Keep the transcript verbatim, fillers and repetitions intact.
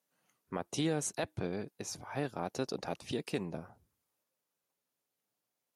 Matthias Eppel ist verheiratet und hat vier Kinder.